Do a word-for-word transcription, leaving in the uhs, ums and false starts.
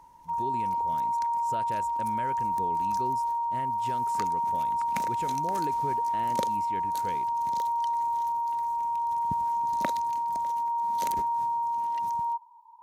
Bullion coins, such as American Gold Eagles and junk silver coins, which are more liquid and easier to trade.